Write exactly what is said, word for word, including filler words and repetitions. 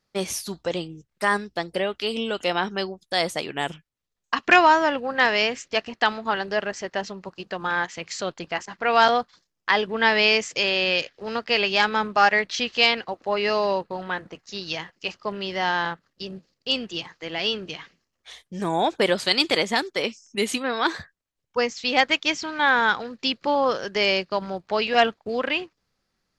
Me súper encantan, creo que es lo que más me gusta desayunar. ¿Has probado alguna vez, ya que estamos hablando de recetas un poquito más exóticas, has probado alguna vez eh, uno que le llaman butter chicken o pollo con mantequilla, que es comida in- india, de la India? No, pero suena interesante. Decime más. Pues fíjate que es una, un tipo de como pollo al curry.